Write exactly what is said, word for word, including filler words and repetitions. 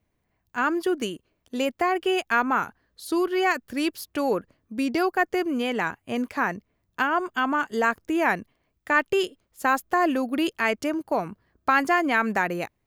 ᱟᱢ ᱡᱩᱫᱤ ᱞᱮᱛᱟᱲ ᱜᱮ ᱟᱢᱟᱜ ᱥᱩᱨ ᱨᱮᱭᱟᱜ ᱛᱷᱨᱤᱯᱴ ᱥᱴᱳᱨ ᱵᱤᱰᱟᱹᱣ ᱠᱟᱛᱮᱢ ᱧᱮᱞᱟ, ᱮᱱᱠᱷᱟᱱ ᱟᱢ ᱟᱢᱟᱜ ᱞᱟᱹᱠᱛᱤᱭᱟᱱ ᱠᱟᱹᱴᱤᱡ ᱥᱟᱥᱛᱟ ᱞᱩᱜᱽᱲᱤᱡ ᱟᱭᱴᱮᱢ ᱠᱚᱢ ᱯᱟᱸᱡᱟ ᱧᱟᱢ ᱫᱟᱲᱮᱭᱟᱜ ᱾